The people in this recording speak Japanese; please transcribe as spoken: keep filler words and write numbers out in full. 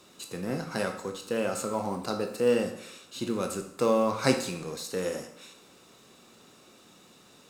来てね、早く起きて朝ごはん食べて、昼はずっとハイキングをして、